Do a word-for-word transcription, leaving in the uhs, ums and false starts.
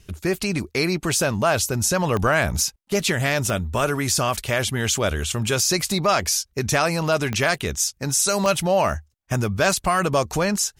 fifty to eighty percent less than similar brands. Get your hands on buttery soft cashmere sweaters from just sixty bucks, Italian leather jackets, and so much more. And the best part about Quince,